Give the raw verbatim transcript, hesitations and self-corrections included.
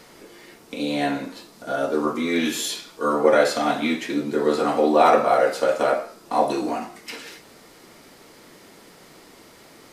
And uh, the reviews, or what I saw on YouTube, there wasn't a whole lot about it, so I thought I'll do one.